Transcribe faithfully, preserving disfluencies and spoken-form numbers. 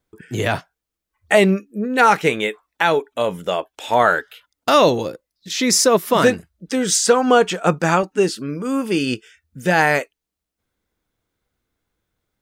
Yeah. And knocking it out of the park. Oh, she's so fun. The, there's so much about this movie that